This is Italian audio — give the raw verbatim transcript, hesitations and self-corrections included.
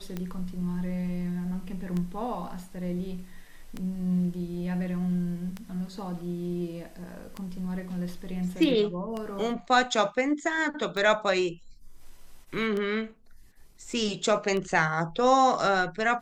di continuare anche per un po' a stare lì, mh, di avere un, non lo so, di eh, continuare con l'esperienza di Sì, lavoro. un po' ci ho pensato, però poi mhm, sì, ci ho pensato, eh, però